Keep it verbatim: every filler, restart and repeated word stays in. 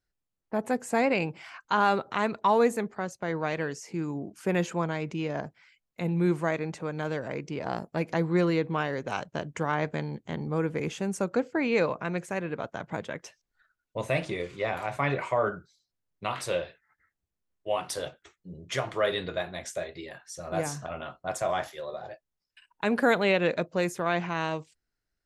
That's exciting. Um, I'm always impressed by writers who finish one idea and move right into another idea. Like, I really admire that, that drive and, and motivation. So good for you. I'm excited about that project. Well, thank you. Yeah, I find it hard not to want to jump right into that next idea. So that's, yeah. I don't know, that's how I feel about it. I'm currently at a, a place where I have